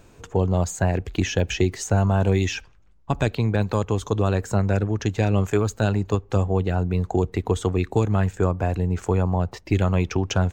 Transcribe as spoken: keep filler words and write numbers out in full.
volna a szerb kisebbség számára is. A Pekingben tartózkodó Alexander Vučić államfő azt állította, hogy Albin Kurti koszovói kormányfő a berlini folyamat tiranai csúcsán